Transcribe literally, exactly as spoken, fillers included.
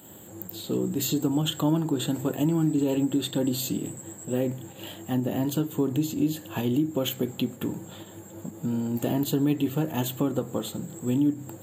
So this is the most common question for anyone desiring to study C A, right? And the answer for this is highly perspective too. Um, the answer may differ as per the person. When you